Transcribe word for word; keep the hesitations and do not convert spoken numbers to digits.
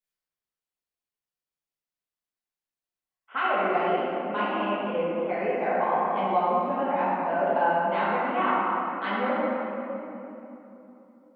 Hi, everybody. My name is Carrie Terriball, and welcome to another episode of Now Hear Me Out. I'm your